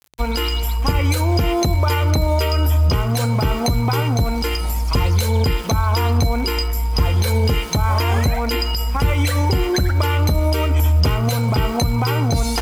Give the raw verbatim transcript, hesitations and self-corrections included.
Ayo bangun, bangun, bangun, bangun. Ayo bangun, ayo bangun, ayo bangun, bangun, bangun, bangun.